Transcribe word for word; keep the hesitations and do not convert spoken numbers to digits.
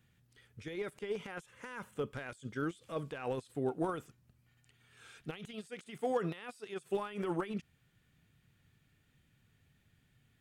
J F K has half the passengers of Dallas-Fort Worth. nineteen sixty-four, NASA is flying the Ranger